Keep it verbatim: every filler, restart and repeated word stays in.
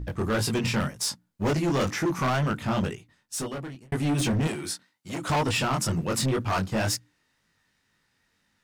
At Progressive Insurance, whether you love true crime or comedy, celebrity interviews or news, you call the shots on what's in your podcast